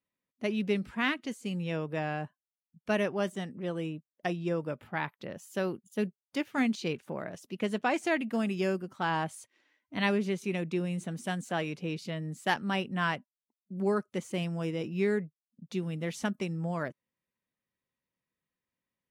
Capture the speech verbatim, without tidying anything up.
that you've been practicing yoga, but it wasn't really a yoga practice. So, so differentiate for us, because if I started going to yoga class and I was just, you know, doing some sun salutations, that might not work the same way that you're doing. There's something more.